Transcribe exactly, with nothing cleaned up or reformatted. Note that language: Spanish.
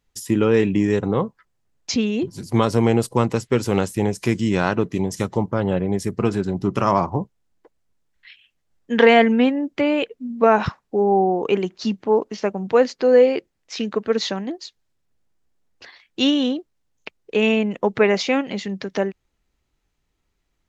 estilo de líder, ¿no? Sí, Entonces, más o menos cuántas personas tienes que guiar o tienes que acompañar en ese proceso en tu trabajo. realmente bajo el equipo está compuesto de cinco personas y en operación es un total